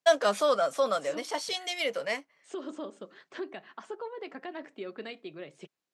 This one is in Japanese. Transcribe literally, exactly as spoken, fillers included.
なんかそうだそうなんだよね。そう。写真で見るとね。そうそうそう。なんか、あそこまで書かなくてよくないっていうぐらいせ